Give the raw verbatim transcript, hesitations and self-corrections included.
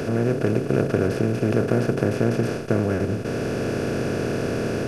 media película, pero sí, sí, la pones atención, sí está bueno.